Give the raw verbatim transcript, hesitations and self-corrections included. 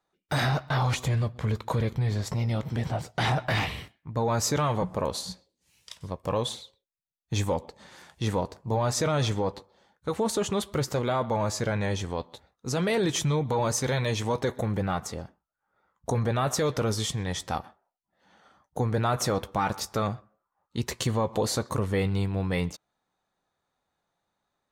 А, още едно политкоректно изяснение от Митнат. Балансиран въпрос. Въпрос. Живот. Живот. Балансиран живот. Какво всъщност представлява балансирания живот? За мен лично балансирания живот е комбинация. Комбинация от различни неща. Комбинация от партията и такива по-съкровени моменти.